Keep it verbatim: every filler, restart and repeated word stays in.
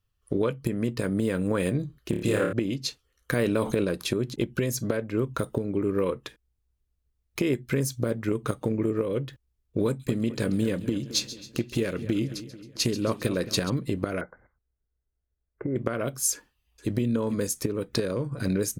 wot pi mita mia angwen ki pyer abic ka iloke lacuc i Prince Badru Kakungulu Road. Ki i Prince Badru Kakungulu Road, wot pi mita mia abic ki pyer abic ci iloke lacam i Barracks. Ki i Barracks, ibino me Still Hotel and Residences